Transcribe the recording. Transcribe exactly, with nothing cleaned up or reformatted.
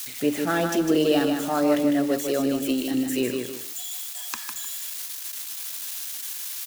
Bydd rhaid i William rhoi'r newyddion iddi yn fyw.